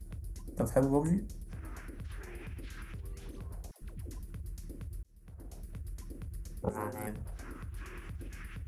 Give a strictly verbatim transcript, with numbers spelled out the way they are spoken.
انت بتحب بابجي؟ يعني